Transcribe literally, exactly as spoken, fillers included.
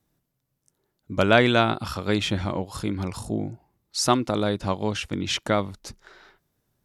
בלילה, אחרי שהאורחים הלכו, שמת לה את הראש ונשכבת,